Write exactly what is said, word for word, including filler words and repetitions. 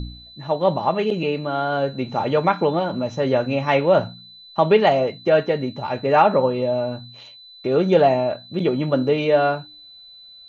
không có bỏ mấy cái game uh, điện thoại vô mắt luôn á, mà sao giờ nghe hay quá à. Không biết là chơi trên điện thoại cái đó rồi uh, kiểu như là ví dụ như mình đi uh,